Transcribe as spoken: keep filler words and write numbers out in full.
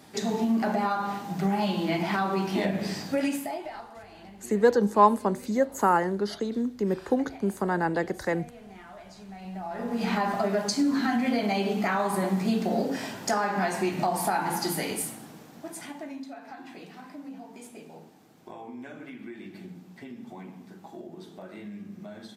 Talking about brain and how we can really save our brain. Sie wird in Form von vier Zahlen geschrieben, die mit Punkten voneinander getrennt sind. We have over two hundred eighty thousand people diagnosed with Alzheimer's disease. What's happening to our country? How can we help these people? Well, nobody really can pinpoint the cause, but in most